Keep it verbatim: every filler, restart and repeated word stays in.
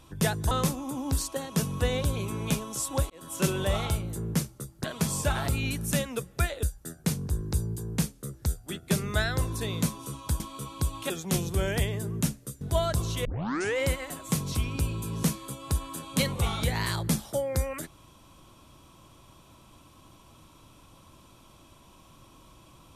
Got most everything in Switzerland, and besides in the bed we got mountains, Kisner's land, watch it, rest, cheese in the Alphorn.